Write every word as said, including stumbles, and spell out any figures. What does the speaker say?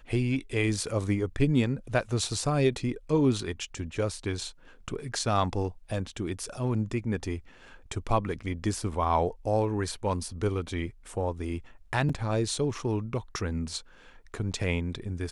He is of the opinion that the society owes it to justice, to example, and to its own dignity to publicly disavow all responsibility for the anti-social doctrines contained in this